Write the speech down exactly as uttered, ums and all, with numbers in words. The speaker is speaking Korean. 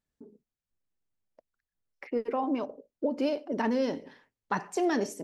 그러면 어디? 나는 맛집만 있으면